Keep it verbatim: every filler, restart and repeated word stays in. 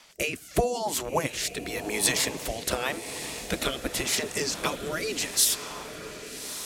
A fool's wish to be a musician full-time. The competition is outrageous.